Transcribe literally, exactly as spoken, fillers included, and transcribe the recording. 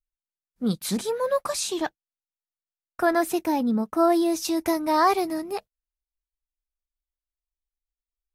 貢ぎ物かしら。この世界にもこういう習慣があるのね。